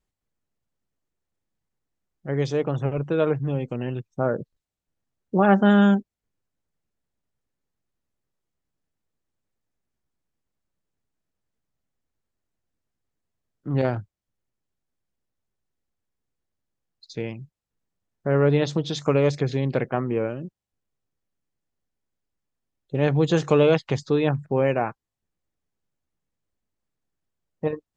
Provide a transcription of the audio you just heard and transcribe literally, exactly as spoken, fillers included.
Hay que sé, con suerte tal vez me voy con él, ¿sabes? WhatsApp. Ya, sí. Pero, bro, tienes muchos colegas que estudian intercambio, ¿eh? Tienes muchos colegas que estudian fuera. Eh,